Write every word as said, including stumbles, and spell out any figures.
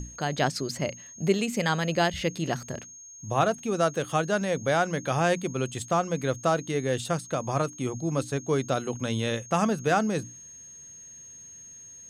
का जासूस है। दिल्ली से नामानिगार शकील अख्तर। भारत की वज़ारत ख़ारजा ने एक बयान में कहा है कि बलूचिस्तान में गिरफ्तार किए गए शख्स का भारत की हुकूमत से कोई ताल्लुक नहीं है। ताहम इस बयान में